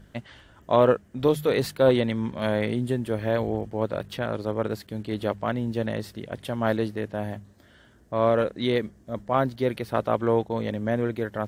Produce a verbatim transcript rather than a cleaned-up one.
और दोस्तों इसका यानी इंजन जो है वो बहुत अच्छा और ज़बरदस्त, क्योंकि जापानी इंजन है इसलिए अच्छा माइलेज देता है। और ये पांच गियर के साथ आप लोगों को यानी मैनुअल गियर